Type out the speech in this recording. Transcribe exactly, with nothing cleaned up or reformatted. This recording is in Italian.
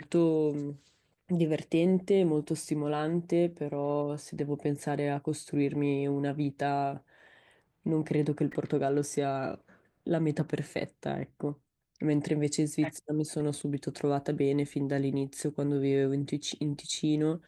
molto divertente, molto stimolante, però se devo pensare a costruirmi una vita, non credo che il Portogallo sia la meta perfetta, ecco. Mentre invece in Svizzera mi sono subito trovata bene fin dall'inizio quando vivevo in Tic- in Ticino